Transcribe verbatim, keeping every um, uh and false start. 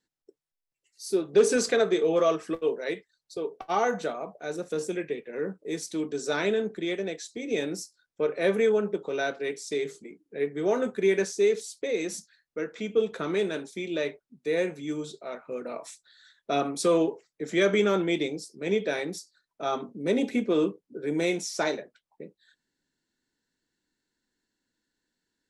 so this is kind of the overall flow, right? So our job as a facilitator is to design and create an experience for everyone to collaborate safely, right? We want to create a safe space where people come in and feel like their views are heard of. Um, so if you have been on meetings many times, um, many people remain silent. Okay?